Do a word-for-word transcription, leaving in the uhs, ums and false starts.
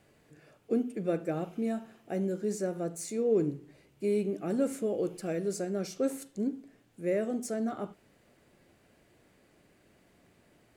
und übergab mir eine Reservation gegen alle Vorurteile seiner Schriften während seiner Ab